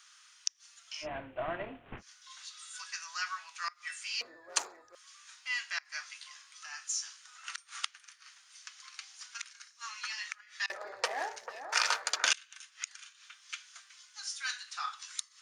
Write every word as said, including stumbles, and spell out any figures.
And Arnie? Just flick of the lever will drop your feet. And back up again. That's simple. Let's put the little unit right back there. There. Let's thread the top.